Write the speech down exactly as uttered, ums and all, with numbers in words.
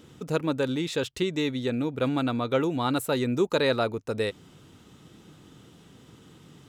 ಹಿಂದೂ ಧರ್ಮದಲ್ಲಿ ಷಷ್ಠೀದೇವಿಯನ್ನು ಬ್ರಹ್ಮನ ಮಗಳು ಮಾನಸ ಎಂದೂ ಕರೆಯಲಾಗುತ್ತದೆ.